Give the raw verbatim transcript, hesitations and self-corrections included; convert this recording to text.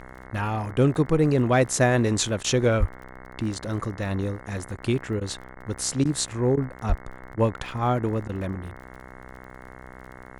"Now, don't go putting in white sand instead of sugar," teased Uncle Daniel as the caterers, with sleeves rolled up, worked hard over the lemonade.